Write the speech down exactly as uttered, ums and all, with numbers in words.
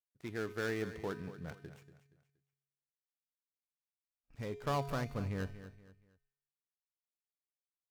to hear a very important message. Hey, Carl Franklin here.